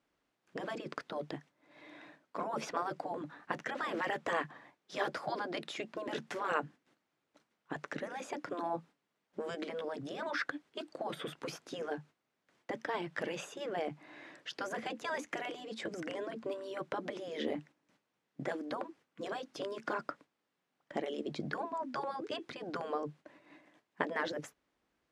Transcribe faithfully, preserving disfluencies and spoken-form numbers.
Говорит кто-то: «Кровь с молоком, открывай ворота, я от холода чуть не мертва». Открылось окно, выглянула девушка и косу спустила. Такая красивая, что захотелось королевичу взглянуть на нее поближе. Да в дом не войти никак. Королевич думал, думал и придумал. Однажды